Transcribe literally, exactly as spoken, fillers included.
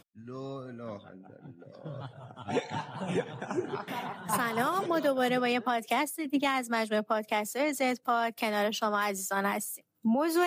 لا اله الا الله. سلام، ما دوباره با یه پادکست دیگه از مجموعه پادکست زد پاد کنار شما عزیزان هستیم. موضوع